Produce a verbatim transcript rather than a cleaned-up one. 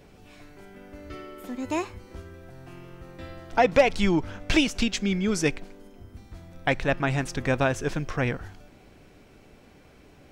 それで? I beg you, please teach me music. I clap my hands together as if in prayer.